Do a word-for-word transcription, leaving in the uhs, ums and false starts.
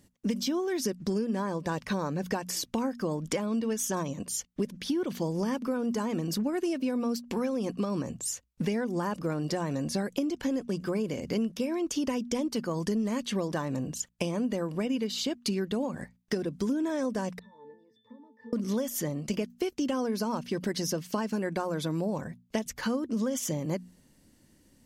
The jewelers at Blue Nile dot com have got sparkle down to a science with beautiful lab-grown diamonds worthy of your most brilliant moments. Their lab-grown diamonds are independently graded and guaranteed identical to natural diamonds, and they're ready to ship to your door. Go to Blue Nile dot com and use promo code LISTEN to get fifty dollars off your purchase of five hundred dollars or more. That's code LISTEN at